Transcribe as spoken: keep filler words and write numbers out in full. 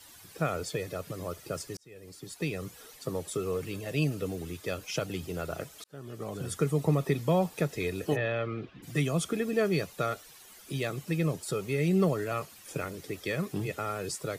här så är det att man har ett klassificeringssystem som också då ringar in de olika schablonerna där. Stämmer bra det. Så ska du få komma tillbaka till. Mm. Det jag skulle vilja veta egentligen också, vi är i norra Frankrike, mm. vi är strax